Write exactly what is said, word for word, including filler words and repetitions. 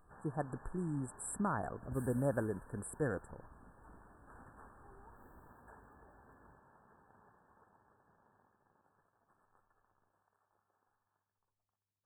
She had the pleased smile of a benevolent conspirator.